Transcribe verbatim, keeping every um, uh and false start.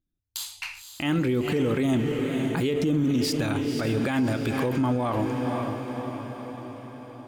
Andrew Okello Oryem aye tye minista pa Uganda pi kop ma woko.